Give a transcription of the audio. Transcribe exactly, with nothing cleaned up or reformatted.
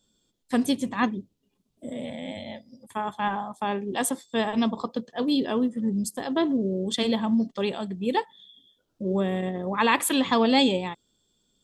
فانتي بتتعبي. آه، ف- ف- فللأسف أنا بخطط قوي قوي في المستقبل وشايلة همه بطريقة كبيرة، و... وعلى عكس اللي حواليا يعني.